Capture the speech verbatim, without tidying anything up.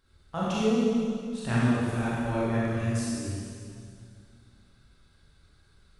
"Aren't you?" stammered the fat boy apprehensively.